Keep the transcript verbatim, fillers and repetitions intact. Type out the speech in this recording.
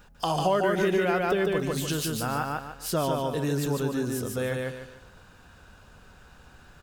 a harder hitter out there, but he's just not. So it is what it is there.